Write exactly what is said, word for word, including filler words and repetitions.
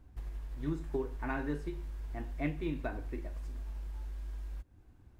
used for analgesic and anti-inflammatory action.